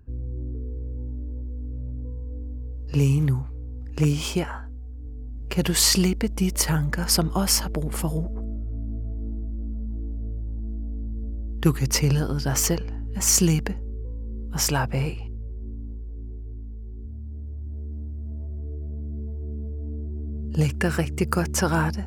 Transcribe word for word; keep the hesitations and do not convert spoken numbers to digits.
Lige nu, lige her, kan du slippe de tanker, som også har brug for ro. Du kan tillade dig selv at slippe og slappe af. Læg dig rigtig godt til rette.